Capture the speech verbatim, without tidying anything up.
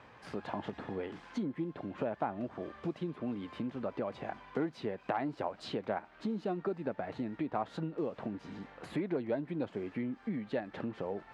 此尝试突围，晋军统帅范文虎不听从李廷芝的调遣，而且胆小怯战，荆襄各地的百姓对他深恶痛疾。随着援军的水军愈见成熟，